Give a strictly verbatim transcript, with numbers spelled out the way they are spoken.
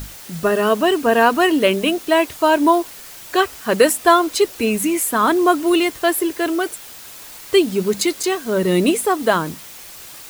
برابر برابر landing plate فارمو کتھ حدس تام چھ تیزی سان مقبولیت حاصل کرمژ تہٕ یہ وچھتھ چھےٚ حیرانی سپدان۔